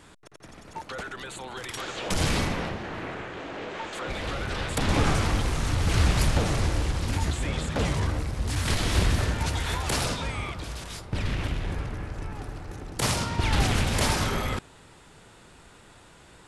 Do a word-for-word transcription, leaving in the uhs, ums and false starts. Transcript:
Predator missile ready for deployment. Friendly Predator missile fired. C secure. We lost the lead.